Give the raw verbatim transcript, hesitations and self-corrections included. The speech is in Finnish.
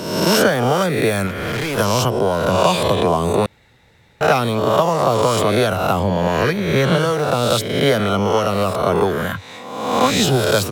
usein molempien riidan osapuolten tahtotilaan, kun pitää niinku tavalla tai toisella viedä tää homma maaliin, niin että me löydetään tästä tie, millä me voidaan jatkaa duunia. Parisuhteesta